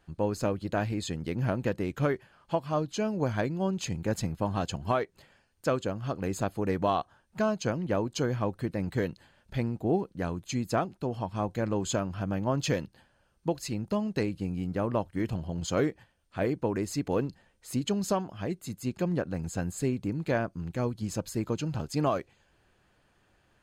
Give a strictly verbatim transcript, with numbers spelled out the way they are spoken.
部受熱帶氣旋影響嘅地區，學校將會喺安全嘅情況下重開。州長克里薩庫利話，家長有最後決定權，評估由住宅到學校嘅路上係咪安全。目前當地仍然有落雨同洪水。喺布里斯本市中心，喺截至今日凌晨四點嘅唔夠二十四個鐘頭之內，